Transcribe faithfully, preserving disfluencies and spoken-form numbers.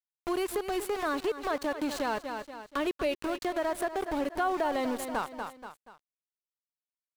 पुरेसे पैसे नाहीत माझ्या खिशात आणि पेट्रोलच्या दराचा तर भडका उडालाय नुसता.